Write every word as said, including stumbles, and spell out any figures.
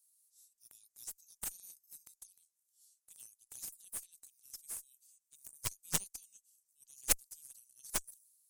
Genau, die besten Abfälle können nach wie vor in unser Wesertunnel oder respektive dann auch